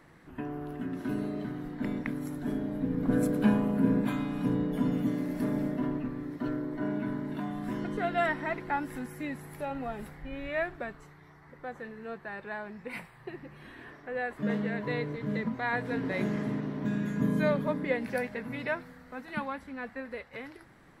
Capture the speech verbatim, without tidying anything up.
Actually, I had come to see someone here, but the person is not around. Other special day to the person like. So hope you enjoyed the video. Continue watching until the end.